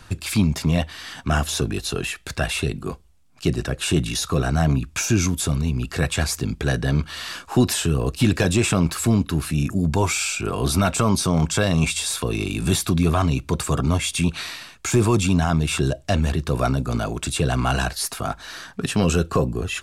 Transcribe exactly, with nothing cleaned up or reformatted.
kwintnie, ma w sobie coś ptasiego. Kiedy tak siedzi z kolanami przyrzuconymi kraciastym pledem, chudszy o kilkadziesiąt funtów i uboższy o znaczącą część swojej wystudiowanej potworności, przywodzi na myśl emerytowanego nauczyciela malarstwa, być może kogoś,